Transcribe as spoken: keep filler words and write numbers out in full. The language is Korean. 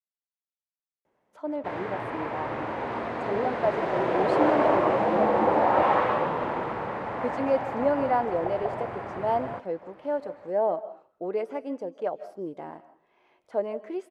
선을 많이 봤습니다. 작년까지 거의 오십 년 정도 됐는데요. 그중에 두 명이랑 연애를 시작했지만 결국 헤어졌고요. 오래 사귄 적이 없습니다. 저는 크리스